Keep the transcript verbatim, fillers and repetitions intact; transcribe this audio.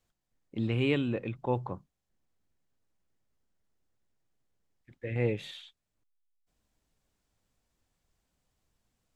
اللي هي ال- الكاكا. مشفتهاش.